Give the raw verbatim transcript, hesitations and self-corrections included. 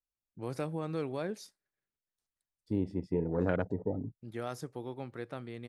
¿Vos estás jugando el Wilds? Sí, sí, sí, el Wild ahora estoy jugando. Yo hace poco compré también